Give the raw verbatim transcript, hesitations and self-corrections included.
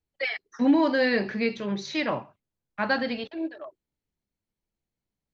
부모는 그게 좀 싫어. 받아들이기 힘들어.